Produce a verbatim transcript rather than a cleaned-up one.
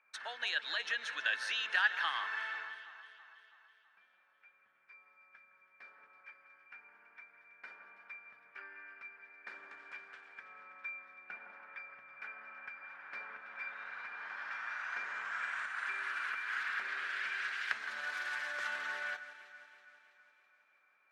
Only at legends with a z dot com.